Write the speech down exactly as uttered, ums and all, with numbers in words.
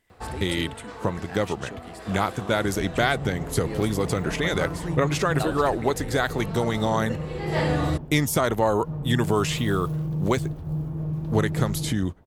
aid from the government. Not that that is a bad thing, so please let's understand that. But I'm just trying to figure out what's exactly going on inside of our universe here with when it comes to